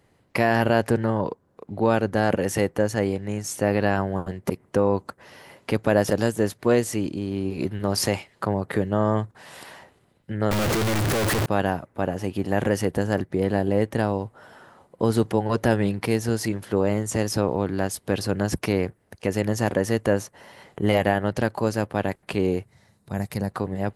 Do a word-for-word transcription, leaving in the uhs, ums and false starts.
Cada rato no guarda recetas ahí en Instagram o en TikTok que para hacerlas después y, y no sé, como que uno no, no tiene el toque para, para seguir las recetas al pie de la letra o, o supongo también que esos influencers o, o las personas que, que hacen esas recetas le harán otra cosa para que, para que la comida